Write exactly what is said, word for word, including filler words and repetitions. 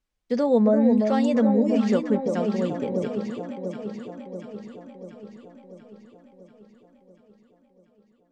觉得我们专业的母语者会比较多一点点。